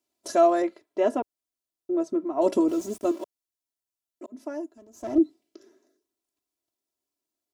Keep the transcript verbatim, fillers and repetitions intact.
Traurig. Der ist aber irgendwas mit dem Auto. Das ist dann ein Unfall, kann das sein?